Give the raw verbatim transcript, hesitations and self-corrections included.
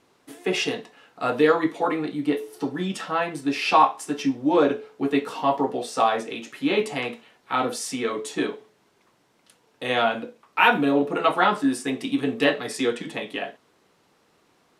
efficient. Uh, they're reporting that you get three times the shots that you would with a comparable size H P A tank out of C O two. And I haven't been able to put enough rounds through this thing to even dent my C O two tank yet.